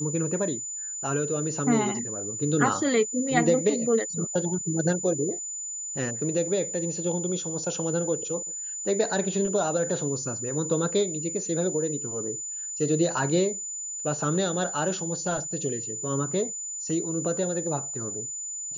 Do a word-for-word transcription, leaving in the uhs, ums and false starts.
সম্মুখীন হতে পারি, তাহলে হয়তো আমি সামনে এগিয়ে হ্যাঁ যেতে পারবো। কিন্তু না, আসলে তুমি তুমি একদম দেখবে ঠিক একটা বলেছো। সমস্যা যখন সমাধান করবে, হ্যাঁ তুমি দেখবে একটা জিনিসের যখন তুমি সমস্যার সমাধান করছো, দেখবে আর কিছুদিন পর আবার একটা সমস্যা আসবে, এবং তোমাকে নিজেকে সেভাবে গড়ে নিতে হবে যে যদি আগে বা সামনে আমার আরো সমস্যা আসতে চলেছে, তো আমাকে সেই অনুপাতে আমাদেরকে ভাবতে হবে।